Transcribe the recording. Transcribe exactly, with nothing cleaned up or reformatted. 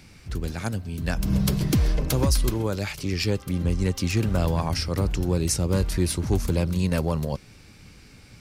بالعناوين. تواصل الاحتجاجات بمدينة جلمة وعشرات الإصابات في صفوف الأمنيين والمواطنين.